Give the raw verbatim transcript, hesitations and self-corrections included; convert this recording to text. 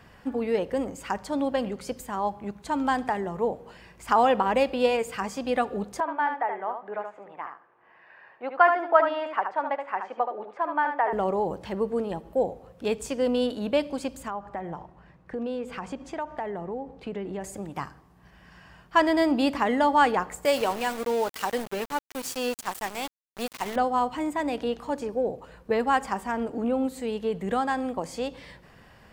보유액은 사천오백육십사억 육천만 달러로 사월 말에 비해 사십일억 오천만 달러 늘었습니다. 유가증권이 사천백사십억 오천만 달러로 대부분이었고 예치금이 이백구십사억 달러, 금이 사십칠억 달러로 뒤를 이었습니다. 한은은 미 달러화 약세 영향으로 다른 외화 표시 자산의 미 달러화 환산액이 커지고 외화 자산 운용 수익이 늘어난 것이